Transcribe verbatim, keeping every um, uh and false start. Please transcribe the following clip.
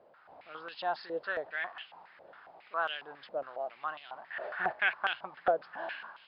What was the chance you take, right? Glad I didn't spend a lot of money on it. But